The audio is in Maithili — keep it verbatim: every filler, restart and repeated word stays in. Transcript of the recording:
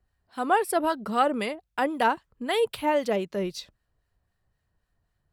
हमरसभक घरमे अण्डा नहि खायल जाइत अछि।